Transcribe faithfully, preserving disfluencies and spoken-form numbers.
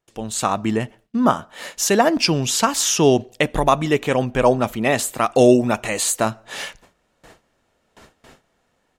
responsabile, ma se lancio un sasso è probabile che romperò una finestra o una testa.